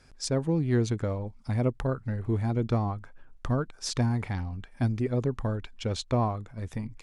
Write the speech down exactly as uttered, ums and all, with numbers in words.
Several years ago, I had a partner who had a dog, part staghound and the other part just dog, I think.